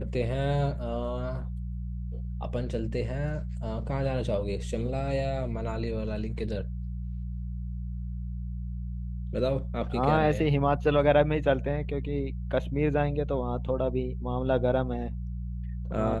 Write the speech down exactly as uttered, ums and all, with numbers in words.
करते हैं अ, अपन चलते हैं। अ, कहाँ जाना चाहोगे, शिमला या मनाली वनाली किधर? बताओ आपकी क्या हाँ, राय ऐसे है। हिमाचल वगैरह में ही चलते हैं, क्योंकि कश्मीर जाएंगे तो वहाँ थोड़ा भी मामला गर्म है। अ, थोड़ा